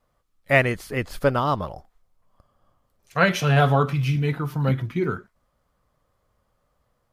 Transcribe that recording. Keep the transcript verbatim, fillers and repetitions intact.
and it's it's phenomenal. I actually have R P G Maker for my computer.